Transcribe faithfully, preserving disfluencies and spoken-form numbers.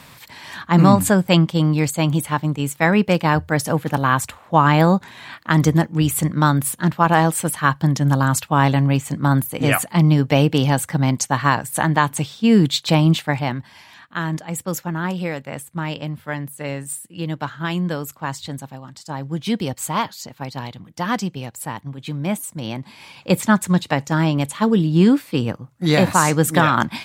I'm mm. also thinking, you're saying he's having these very big outbursts over the last while and in the recent months. And what else has happened in the last while and recent months is yeah. a new baby has come into the house. And that's a huge change for him. And I suppose when I hear this, my inference is, you know, behind those questions of I want to die, would you be upset if I died? And would Daddy be upset? And would you miss me? And it's not so much about dying, it's how will you feel yes. if I was gone? Yeah.